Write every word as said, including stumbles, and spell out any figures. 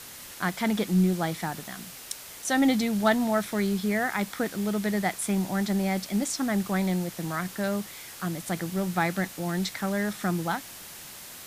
uh, kind of get new life out of them. So I'm going to do one more for you here. I put a little bit of that same orange on the edge, and this time I'm going in with the Morocco. Um, it's like a real vibrant orange color from Luck.